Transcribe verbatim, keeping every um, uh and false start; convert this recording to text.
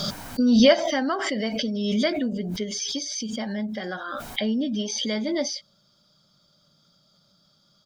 Nga tamawt dakken yella-d ubeddel seg-s si tama n talɣa, ayen i d-yeslalen asefk.